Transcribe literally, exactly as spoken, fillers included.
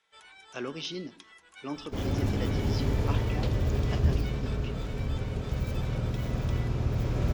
À l'origine, l'entreprise était la division arcade de Atari Inc.